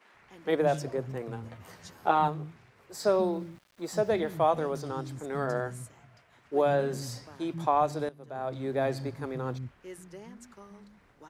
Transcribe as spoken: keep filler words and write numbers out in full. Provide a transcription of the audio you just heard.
Maybe that's a good thing, though. Um, so you said that your father was an entrepreneur. Was he positive about you guys becoming entrepreneurs? His dance called.